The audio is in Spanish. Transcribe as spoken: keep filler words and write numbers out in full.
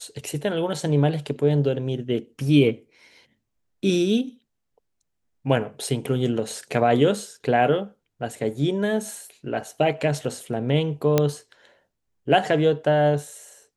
Existen algunos animales que pueden dormir de pie y, bueno, se incluyen los caballos, claro, las gallinas, las vacas, los flamencos, las gaviotas.